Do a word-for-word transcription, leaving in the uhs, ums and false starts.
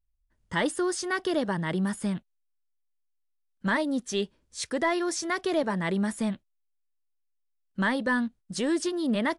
体操しなければなりません。毎日宿題をしなければなりません。毎晩じゅうじに寝なければ